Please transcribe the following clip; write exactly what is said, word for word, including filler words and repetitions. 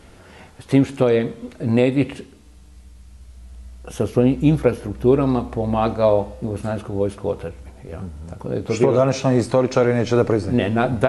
S tim što je Nedić sa svojim infrastrukturama pomagao jugoslavensku vojsku u otadžbini. Što današnji istoričari neće da priznaju? Ne,